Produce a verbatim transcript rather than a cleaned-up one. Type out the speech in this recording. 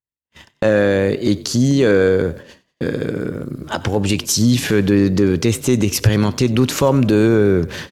euh, et qui euh, euh, a pour objectif de, de tester, d'expérimenter d'autres formes de,